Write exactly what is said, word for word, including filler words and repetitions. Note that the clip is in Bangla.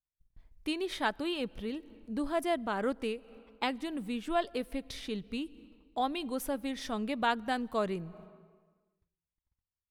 তিনি সাতই এপ্রিল দুহাজার বারোতে একজন ভিজ্যুয়াল এফেক্ট শিল্পী অমি গোসাভির সঙ্গে বাগদান করেন।